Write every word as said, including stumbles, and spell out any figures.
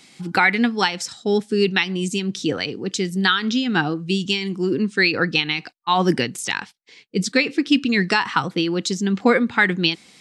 Garden of Life's whole food magnesium chelate, which is non-G M O, vegan, gluten-free, organic, all the good stuff. It's great for keeping your gut healthy, which is an important part of managing